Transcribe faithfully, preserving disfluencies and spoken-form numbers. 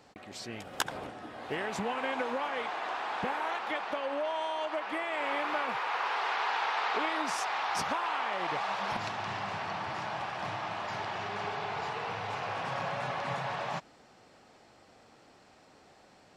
You're seeing. Here's one into right. Back at the wall. The game is tied.